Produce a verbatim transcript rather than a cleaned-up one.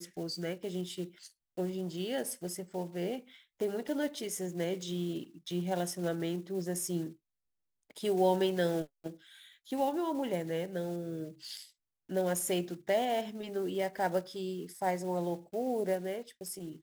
esposo, né? Que a gente, hoje em dia, se você for ver, tem muitas notícias, né? De, de relacionamentos, assim, que o homem não... Que o homem ou a mulher, né? Não... não aceita o término e acaba que faz uma loucura, né? Tipo assim,